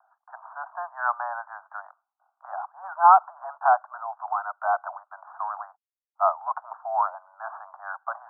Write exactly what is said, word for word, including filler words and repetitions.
Consistent, you're a manager's dream. Yeah, he's not the impact middle of the lineup bat that we've been sorely uh, looking for and missing here, but he's